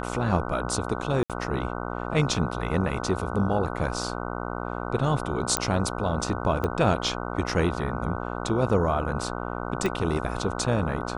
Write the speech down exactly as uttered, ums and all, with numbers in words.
flower buds of the clove tree, anciently a native of the Moluccas, but afterwards transplanted by the Dutch, who traded in them to other islands, particularly that of Ternate.